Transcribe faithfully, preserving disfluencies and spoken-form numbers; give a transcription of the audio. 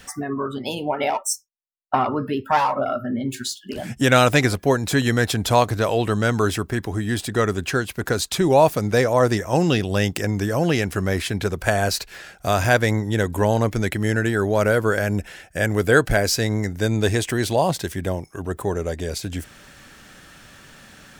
members and anyone else uh, would be proud of and interested in. You know, I think it's important, too, you mentioned talking to older members or people who used to go to the church, because too often they are the only link and the only information to the past, uh, having, you know, grown up in the community or whatever. And, and with their passing, then the history is lost if you don't record it, I guess. Did you...